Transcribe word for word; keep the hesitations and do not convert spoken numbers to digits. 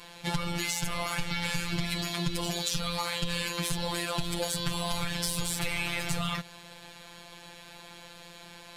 One this time, and we can pick up the whole shine, and before it all falls apart, so stay in time.